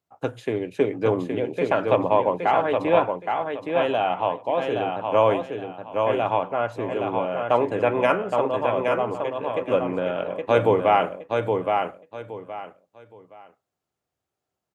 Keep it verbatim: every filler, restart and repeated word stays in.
thực sự sử dụng những cái sản phẩm họ quảng cáo hay chưa, quảng cáo hay chưa, hay là họ có sử dụng thật rồi, sử dụng thật rồi, hay là họ ra sử dụng trong thời gian ngắn, trong thời gian ngắn một cái kết luận hơi vội vàng, hơi vội vàng, hơi vội vàng, hơi vội vàng.